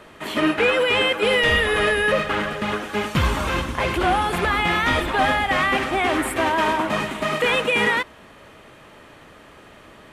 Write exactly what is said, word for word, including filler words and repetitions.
To be with you. I close my eyes, but I can't stop thinking of